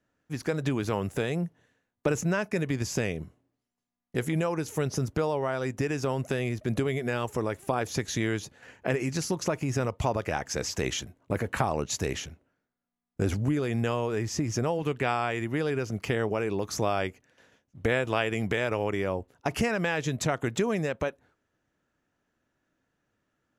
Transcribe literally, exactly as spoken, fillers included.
He's going to do his own thing, but it's not going to be the same. If you notice, for instance, Bill O'Reilly did his own thing. He's been doing it now for like five, six years, and he just looks like he's on a public access station, like a college station. There's really no, he's an older guy. He really doesn't care what he looks like. Bad lighting, bad audio. I can't imagine Tucker doing that, but